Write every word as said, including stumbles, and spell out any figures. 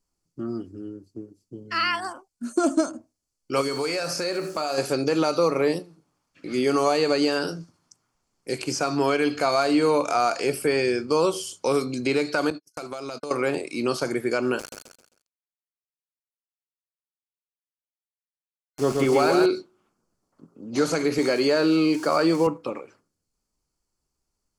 Lo que voy a hacer para defender la torre y que yo no vaya para allá es quizás mover el caballo a F dos o directamente salvar la torre y no sacrificar nada. Porque igual yo sacrificaría el caballo por torre.